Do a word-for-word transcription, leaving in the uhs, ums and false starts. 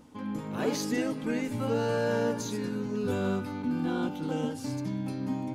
I still prefer to love, not lust.